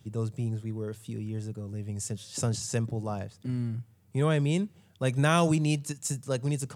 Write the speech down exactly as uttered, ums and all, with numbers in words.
those beings we were a few years ago, living such such simple lives. Mm. You know what I mean? Like now we need to, to like we need to